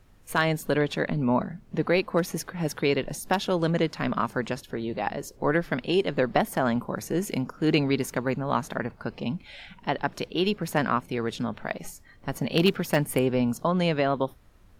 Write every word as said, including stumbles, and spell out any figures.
science, literature, and more. The Great Courses has created a special limited time offer just for you guys. Order from eight of their best-selling courses, including Rediscovering the Lost Art of Cooking, at up to eighty percent off the original price. That's an eighty percent savings, only available